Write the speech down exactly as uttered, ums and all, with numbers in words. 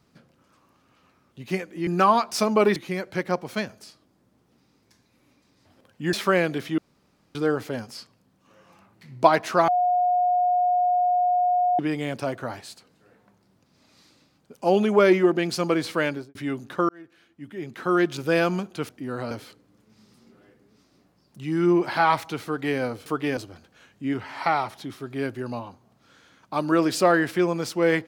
You can't, you're not somebody who can't pick up a fence. Your friend, if you their offense, by trying being anti-Christ. The only way you are being somebody's friend is if you encourage you encourage them to your life. You have to forgive, forgive husband. You have to forgive your mom. I'm really sorry you're feeling this way.